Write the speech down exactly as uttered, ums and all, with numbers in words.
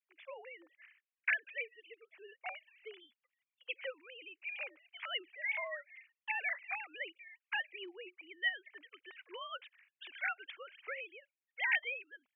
drawing. I'm going to Liverpool F C. It's a really tense time for us and our family as we await the announcement of the squad to travel to Australia. Dan Eamon.